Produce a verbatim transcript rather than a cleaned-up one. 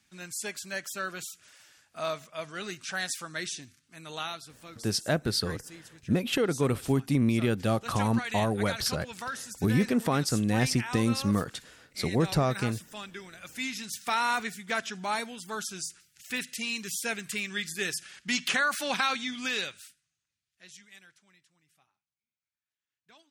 And then six next service of, of really transformation in the lives of folks. This episode, make sure to go to fourteen media dot com, right our website, where you can find some Nasty Things merch. So and, we're uh, talking we're have some fun doing it. Ephesians five, if you've got your Bibles, verses fifteen to seventeen reads this: be careful how you live as you enter twenty twenty-five. Don't